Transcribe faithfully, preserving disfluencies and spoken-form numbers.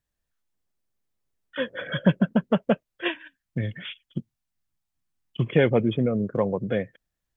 네, 좋게 봐주시면 그런 건데,